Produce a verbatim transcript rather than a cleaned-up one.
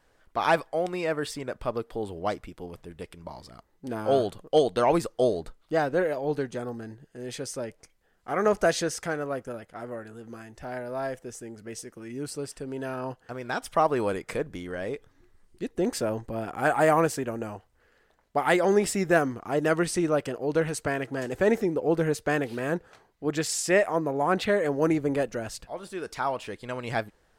But I've only ever seen at public pools white people with their dick and balls out. Nah. Old. Old. They're always old. Yeah, they're older gentlemen. And it's just like, I don't know if that's just kind of like, they're like, I've already lived my entire life. This thing's basically useless to me now. I mean, that's probably what it could be, right? You'd think so, but I, I honestly don't know. But I only see them. I never see like an older Hispanic man. If anything, the older Hispanic man will just sit on the lawn chair and won't even get dressed. I'll just do the towel trick. You know when you have